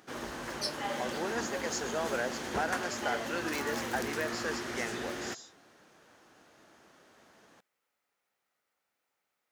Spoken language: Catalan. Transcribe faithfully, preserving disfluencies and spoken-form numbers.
Algunes d'aquestes obres varen estar traduïdes a diverses llengües.